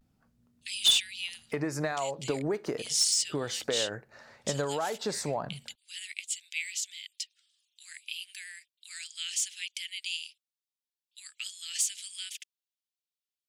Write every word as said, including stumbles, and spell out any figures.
I assure you, it is now the wicked so who are spared, and the righteous one. And whether it's embarrassment, or anger, or a loss of identity, or a loss of a loved